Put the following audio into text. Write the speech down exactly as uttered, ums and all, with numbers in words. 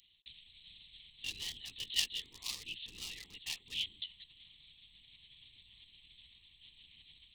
The men of the desert were already familiar with that wind.